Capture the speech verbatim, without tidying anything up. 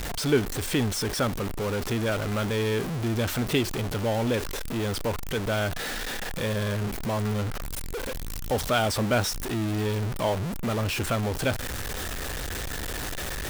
absolut, det finns exempel på det tidigare, men det är, det är definitivt inte vanligt i en sport där eh, man ofta är som bäst i ja, mellan tjugofem och trettio.